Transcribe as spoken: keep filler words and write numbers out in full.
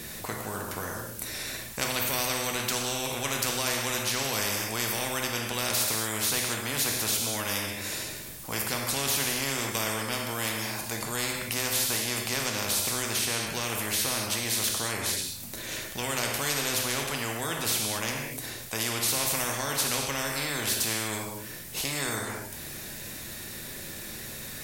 Quick word of prayer. Heavenly Father, what a, del- what a delight, what a joy. We've already been blessed through sacred music this morning. We've come closer to you by remembering the great gifts that you've given us through the shed blood of your Son, Jesus Christ. Lord, I pray that as we open your word this morning, that you would soften our hearts and open our ears to hear